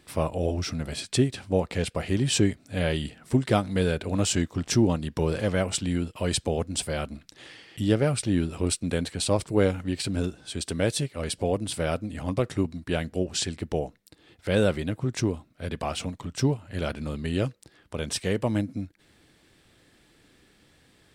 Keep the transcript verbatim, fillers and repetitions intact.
fra Aarhus Universitet, hvor Kasper Helligsø er i fuld gang med at undersøge kulturen i både erhvervslivet og i sportens verden. I erhvervslivet hos den danske softwarevirksomhed Systematic og i sportens verden i håndboldklubben Bjerringbro Silkeborg. Hvad er vinderkultur? Er det bare sund kultur, eller er det noget mere? Hvordan skaber man den?